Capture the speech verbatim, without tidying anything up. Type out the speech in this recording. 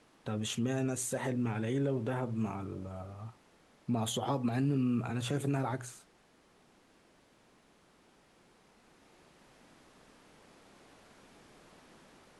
طب اشمعنى الساحل مع العيلة ودهب مع ال مع الصحاب، مع ان انا شايف انها العكس.